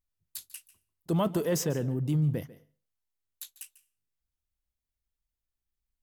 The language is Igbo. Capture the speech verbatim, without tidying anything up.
Tomato esere n'ụdị mbe.